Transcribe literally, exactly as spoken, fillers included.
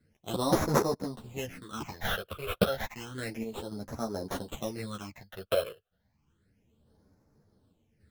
I'm also hoping to hear from everybody. Please post your own ideas in the comments and tell me what I can do better.